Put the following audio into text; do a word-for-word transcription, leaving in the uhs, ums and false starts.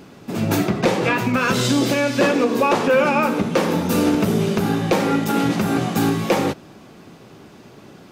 Got my two hands in the water.